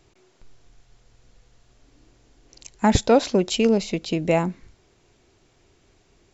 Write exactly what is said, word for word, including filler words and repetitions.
а что случилось у тебя